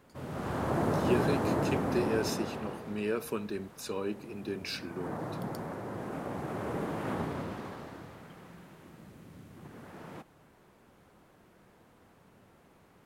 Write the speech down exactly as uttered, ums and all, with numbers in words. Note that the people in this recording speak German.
Gierig kippte er sich noch mehr von dem Zeug in den Schlund.